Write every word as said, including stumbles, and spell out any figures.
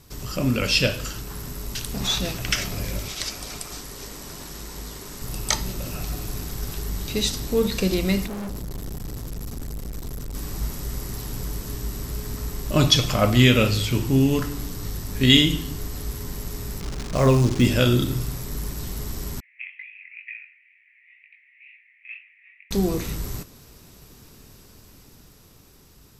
خمر العشاق. عشاق. كيفاش تقول كلماته؟ أنشق عبير الزهور في عروضها ال طور.